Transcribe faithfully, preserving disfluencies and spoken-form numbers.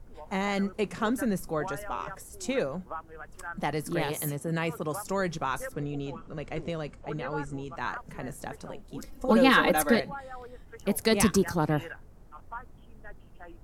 And it comes in this gorgeous box too. That is great. Yes. And it's a nice little storage box when you need, like, I feel like I always need that kind of stuff to like keep photos. Well, yeah, or it's good. It's good yeah. to declutter.